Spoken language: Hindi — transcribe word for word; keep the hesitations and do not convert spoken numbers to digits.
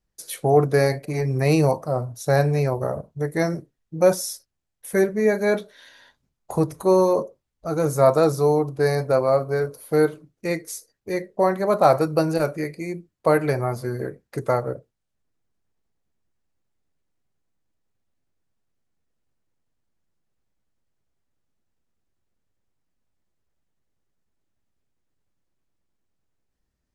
छोड़ दें कि नहीं होगा, सहन नहीं होगा, लेकिन बस फिर भी अगर खुद को अगर ज्यादा जोर दें, दबाव दें, तो फिर एक एक पॉइंट के बाद आदत बन जाती है कि पढ़ लेना चाहिए किताबें।